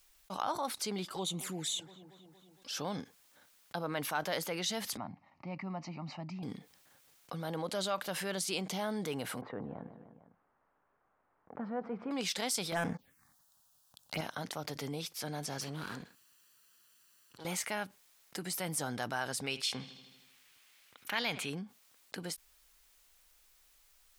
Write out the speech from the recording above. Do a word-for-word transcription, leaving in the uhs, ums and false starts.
Doch auch auf ziemlich großem Fuß. Schon. Aber mein Vater ist der Geschäftsmann. Der kümmert sich ums Verdienen. Und meine Mutter sorgt dafür, dass die internen Dinge funktionieren. Das hört sich ziemlich stressig an. Er antwortete nichts, sondern sah sie nur an. Leska, du bist ein sonderbares Mädchen. Valentin, du bist...